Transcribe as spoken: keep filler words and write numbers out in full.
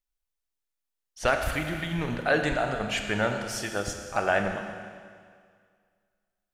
Sag Fridolin und all den anderen Spinnern, dass sie das alleine machen.